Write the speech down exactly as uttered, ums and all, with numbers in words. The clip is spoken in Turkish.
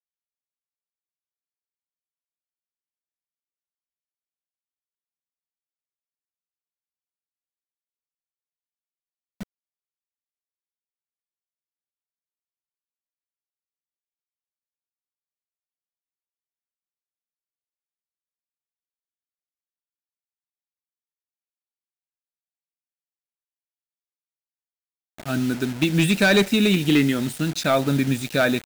Anladım. Bir müzik aletiyle ilgileniyor musun? Çaldığın bir müzik aleti